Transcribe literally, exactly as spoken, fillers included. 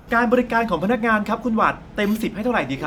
การบริการของพนักงานครับคุณหวัดเต็มสิบให้เท่าไหร่ดีครับ